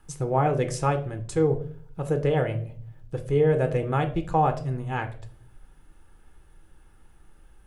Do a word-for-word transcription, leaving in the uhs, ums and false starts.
It's the wild excitement, too, of the daring, the fear that they might be caught in the act.